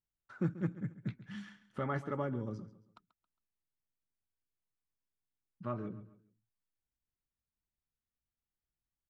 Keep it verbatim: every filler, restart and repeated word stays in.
Foi mais trabalhosa. Valeu.